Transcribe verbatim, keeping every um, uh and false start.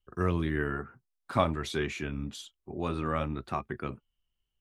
earlier conversations was around the topic of